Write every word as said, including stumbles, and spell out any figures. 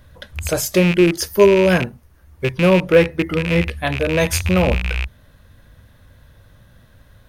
sustained to its full length, with no break between it and the next note.